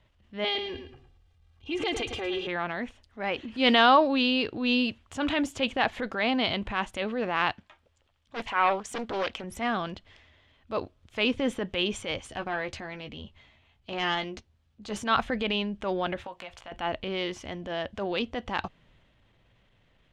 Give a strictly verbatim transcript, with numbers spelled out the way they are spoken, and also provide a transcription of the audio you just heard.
then he's going to take care of you here on earth. Right. You know, we we sometimes take that for granted and passed over that with how simple it can sound. But faith is the basis of our eternity. And just not forgetting the wonderful gift that that is and the, the weight that that